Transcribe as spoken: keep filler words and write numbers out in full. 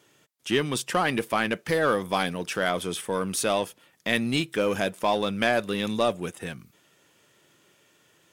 Jim was trying to find a pair of vinyl trousers for himself, and Nico had fallen madly in love with him.